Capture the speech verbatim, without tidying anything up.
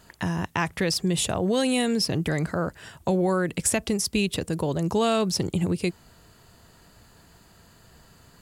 uh, actress Michelle Williams, and during her award acceptance speech at the Golden Globes. And, you know, we could